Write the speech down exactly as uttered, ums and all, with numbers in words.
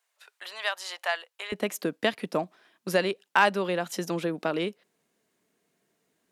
l'univers digital et les textes percutants, vous allez adorer l'artiste dont je vais vous parler.